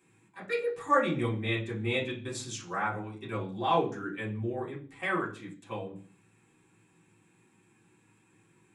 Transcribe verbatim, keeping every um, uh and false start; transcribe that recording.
I beg your pardon, young man, demanded Missus Rattle in a louder and more imperative tone.